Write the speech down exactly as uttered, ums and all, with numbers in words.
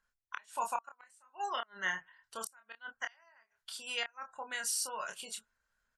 as fofocas vai só rolando, né? Tô sabendo até que ela começou, que tipo,